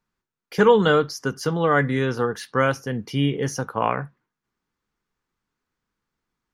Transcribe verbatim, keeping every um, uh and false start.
Kittel notes that similar ideas are expressed in T. Issachar.